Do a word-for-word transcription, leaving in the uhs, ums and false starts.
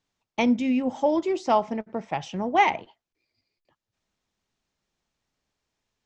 And do you hold yourself in a professional way?